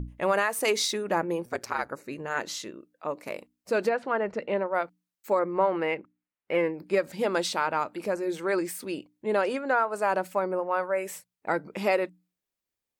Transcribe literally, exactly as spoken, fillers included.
And when I say shoot, I mean photography, not shoot. Okay. So just wanted to interrupt for a moment and give him a shout out because it was really sweet. You know, even though I was at a Formula One race or headed